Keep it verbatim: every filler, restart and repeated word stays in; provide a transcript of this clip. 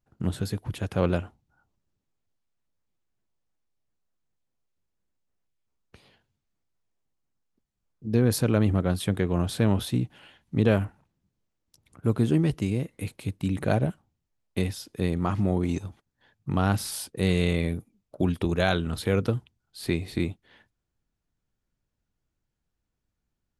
No sé si escuchaste hablar. Debe ser la misma canción que conocemos, sí. Mira, lo que yo investigué es que Tilcara es eh, más movido, más eh, cultural, ¿no es cierto? Sí, sí.